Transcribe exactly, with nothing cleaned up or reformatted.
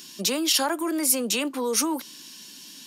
День шаргурнызен день пулужу